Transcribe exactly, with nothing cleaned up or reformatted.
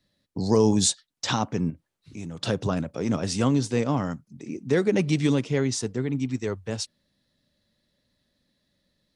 Rose, Toppin, you know, type lineup. You know, as young as they are, they're going to give you, like Harry said, they're going to give you their best